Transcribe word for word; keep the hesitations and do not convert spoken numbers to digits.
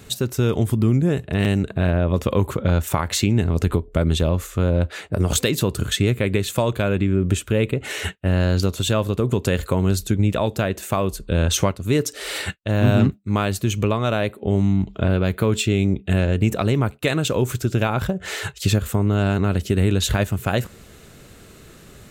is het uh, onvoldoende. En uh, wat we ook uh, vaak zien en wat ik ook bij mezelf uh, ja, nog steeds wel terugzie. Kijk, deze valkuilen die we bespreken, uh, is dat we zelf dat ook wel tegenkomen. Dat is natuurlijk niet altijd fout uh, zwart of wit. Uh, mm-hmm. Maar het is dus belangrijk om uh, bij coaching uh, niet alleen maar kennis over te dragen. Dat je zegt van, uh, nou, dat je de hele schijf van vijf